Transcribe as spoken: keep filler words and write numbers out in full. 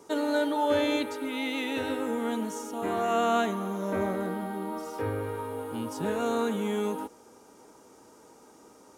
And wait here in the silence until you